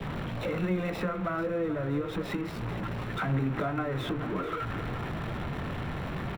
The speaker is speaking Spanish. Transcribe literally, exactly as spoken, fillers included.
Es la iglesia madre de la diócesis anglicana de Suffolk.